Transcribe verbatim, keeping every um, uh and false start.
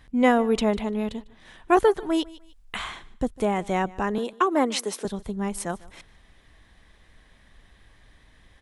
No, returned Henrietta. Rather than we... But there, there, Bunny, I'll manage this little thing myself.